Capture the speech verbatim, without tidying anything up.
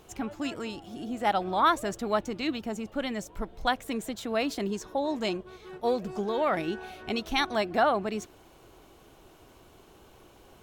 It's completely, he's at a loss as to what to do because he's put in this perplexing situation. He's holding Old Glory, and he can't let go, but he's